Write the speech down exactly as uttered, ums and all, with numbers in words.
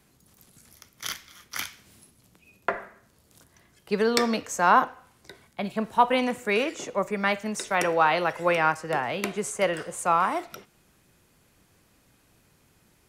Give it a little mix up, and you can pop it in the fridge, or if you're making them straight away like we are today, you just set it aside.